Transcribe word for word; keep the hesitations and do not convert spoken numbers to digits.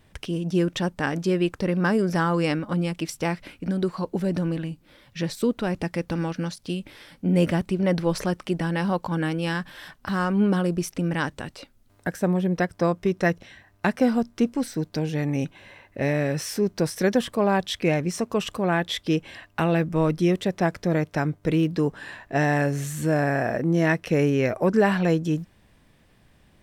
dievčatá, devy, ktoré majú záujem o nejaký vzťah, jednoducho uvedomili, že sú tu aj takéto možnosti, negatívne dôsledky daného konania a mali by s tým rátať. Ak sa môžem takto opýtať, akého typu sú to ženy? E, sú to stredoškoláčky, aj vysokoškoláčky, alebo dievčatá, ktoré tam prídu e, z nejakej odľahlej dediny?